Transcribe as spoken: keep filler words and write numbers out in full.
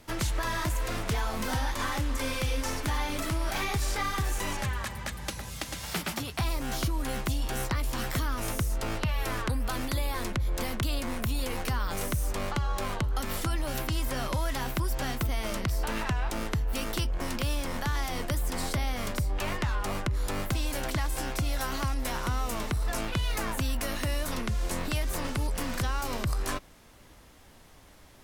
Spaß, glaube an dich, weil du es schaffst. Die M-Schule, die ist einfach krass. Und beim Lernen, da geben wir Gas. Ob Schulhof, Wiese oder Fußballfeld, wir kicken den Ball, bis es schellt. Viele Klassentiere haben wir auch. Sie gehören hier zum guten Brauch.